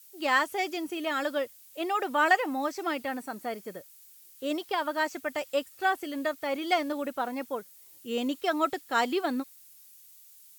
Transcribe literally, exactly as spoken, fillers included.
Gas ഏജൻസിയിലെ ആളുകൾ എന്നോട് വളരെ മോശമായിട്ടാണ് സംസാരിച്ചത്. എനിക്ക് അവകാശപ്പെട്ട എക്സ്ട്രാ സിലിണ്ടർ തരില്ല എന്ന് കൂടി പറഞ്ഞപ്പോൾ എനിക്ക് അങ്ങോട്ട് കലി വന്നു.